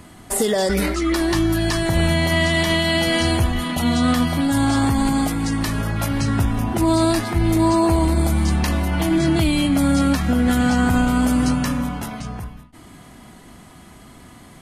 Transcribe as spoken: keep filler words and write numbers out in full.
Barcelone.